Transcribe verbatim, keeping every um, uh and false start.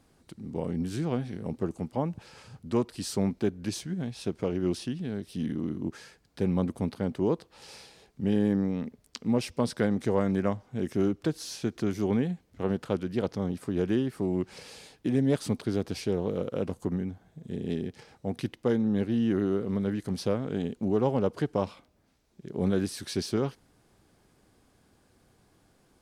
bon, une usure, hein, on peut le comprendre. D'autres qui sont peut-être déçus, hein, ça peut arriver aussi, euh, qui, ou, ou, tellement de contraintes ou autres. Mais euh, moi, je pense quand même qu'il y aura un élan et que peut-être cette journée permettra de dire, attends, il faut y aller, il faut... Et les maires sont très attachés à leur, à leur commune. Et on ne quitte pas une mairie, euh, à mon avis, comme ça, et, ou alors on la prépare. Et on a des successeurs.